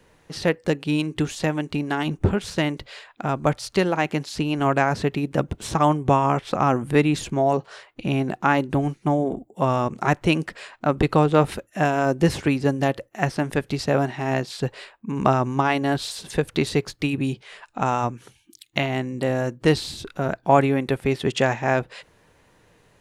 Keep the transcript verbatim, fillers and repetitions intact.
set the gain to seventy-nine percent, uh, but still I can see in Audacity the sound bars are very small, and I don't know, uh, I think uh, because of uh, this reason that S M fifty-seven has uh, minus fifty-six D B, um, and uh, this uh, audio interface which I have